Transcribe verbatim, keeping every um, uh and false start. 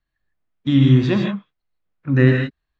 Y sí, de